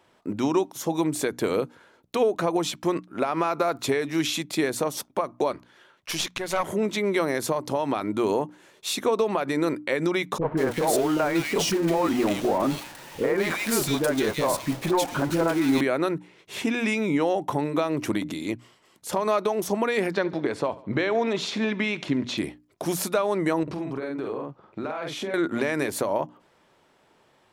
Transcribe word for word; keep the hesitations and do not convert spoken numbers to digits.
누룩 소금 세트, 또 가고 싶은 라마다 제주시티에서 숙박권, 주식회사 홍진경에서 더 만두, 식어도 맛있는 에누리 커피에서 온라인 쇼핑몰 이용권, 엘엑스 도자기에서 비피로 간편하게 요리하는 힐링요 건강조리기, 선화동 소머리 해장국에서 매운 실비 김치, 구스다운 명품 브랜드 라쉘 렌에서